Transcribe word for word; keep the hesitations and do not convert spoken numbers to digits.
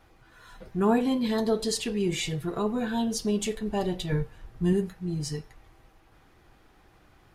Norlin handled distribution for Oberheim's major competitor, Moog Music.